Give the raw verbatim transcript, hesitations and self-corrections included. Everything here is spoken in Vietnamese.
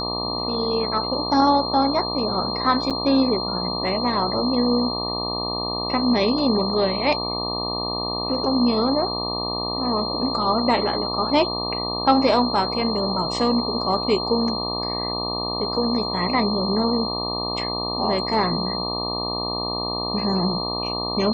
Thì nó cũng to, to nhất thì ở Tham City thì phải vé vào đâu như trăm mấy nghìn một người ấy, tôi không nhớ nữa. Nhưng mà cũng có đại loại là có hết. Không thì ông vào thiên đường Bảo Sơn cũng có thủy cung. Thủy cung thì khá là nhiều nơi. Với cả ừ, nếu